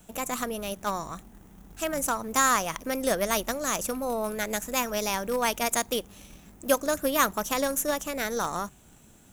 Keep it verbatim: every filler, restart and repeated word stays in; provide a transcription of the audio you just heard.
ก็จะทำยังไงต่อให้มันซ้อมได้อะมันเหลือเวลาอีกตั้งหลายชั่วโมงนัดนักแสดงไว้แล้วด้วยแกจะติดยกเลิกทุกอย่างเพราะแค่เรื่องเสื้อแค่นั้นหรอ